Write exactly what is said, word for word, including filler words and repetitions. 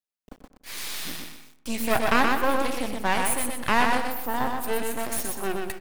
Die Verantwortlichen weisen alle Vorwürfe zurück.